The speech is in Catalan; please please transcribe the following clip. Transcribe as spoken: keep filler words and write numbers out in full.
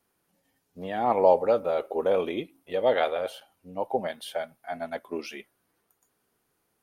N'hi ha en l'obra de Corelli i a vegades no comencen en anacrusi.